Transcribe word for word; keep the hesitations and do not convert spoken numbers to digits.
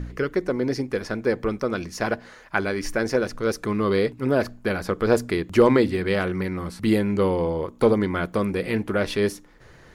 Creo que también es interesante de pronto analizar a la distancia las cosas que uno ve. Una de las sorpresas que yo me llevé, al menos viendo todo mi maratón de Entourage, es